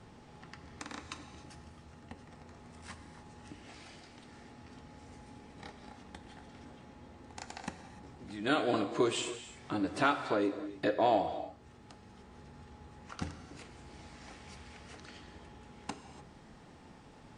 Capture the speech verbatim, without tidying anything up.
You do not want to push on the top plate at all.